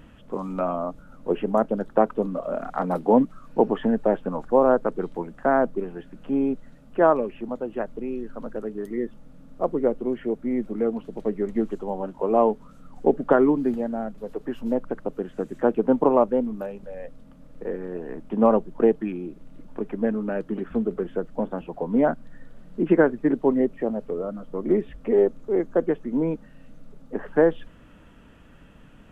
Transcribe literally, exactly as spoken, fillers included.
των α, οχημάτων εκτάκτων α, αναγκών, όπως είναι τα ασθενοφόρα, τα πυροπολικά, πυροσβεστική και άλλα οχήματα, γιατροί. Είχαμε καταγγελίες από γιατρούς οι οποίοι δουλεύουν στο Παπαγεωργίου και το Παπα-Νικολάου, όπου καλούνται για να αντιμετωπίσουν έκτακτα περιστατικά και δεν προλαβαίνουν να είναι ε, την ώρα που πρέπει, προκειμένου να επιληφθούν των περιστατικών στα νοσοκομεία. Είχε κρατηθεί λοιπόν η αίτηση αναστολής και ε, κάποια στιγμή εχθές